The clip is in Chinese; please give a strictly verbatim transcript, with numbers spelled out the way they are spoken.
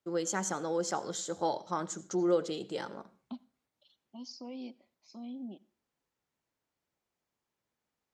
我一下想到我小的时候好像吃猪肉这一点了。哎，所以所以你